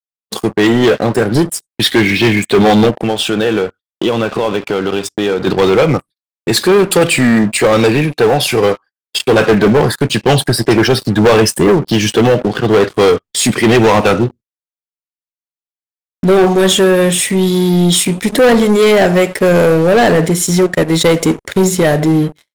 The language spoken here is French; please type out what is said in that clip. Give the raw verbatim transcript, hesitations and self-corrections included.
notre pays interdite, puisque jugée justement non conventionnelle et en accord avec le respect des droits de l'homme. Est-ce que toi, tu, tu as un avis justement sur, sur la peine de mort? Est-ce que tu penses que c'est quelque chose qui doit rester ou qui justement au contraire doit être supprimé, voire interdit? Bon, moi je, je suis je suis plutôt alignée avec euh, voilà la décision qui a déjà été prise il y a des